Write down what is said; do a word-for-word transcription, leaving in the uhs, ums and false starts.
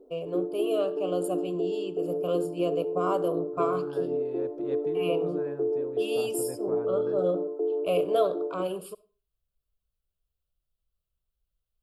é, não tem aquelas avenidas, aquelas vias adequadas, um parque. Aí é, é perigoso, né? Não ter um espaço Isso, adequado, né? aham. É, não, a influência